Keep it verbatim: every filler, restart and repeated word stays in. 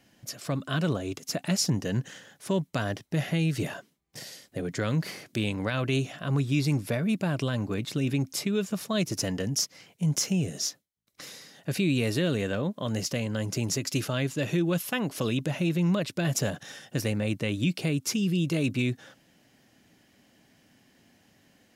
from Adelaide to Essendon for bad behaviour. They were drunk, being rowdy, and were using very bad language, leaving two of the flight attendants in tears. A few years earlier, though, on this day in nineteen sixty-five, The Who were thankfully behaving much better as they made their U K T V debut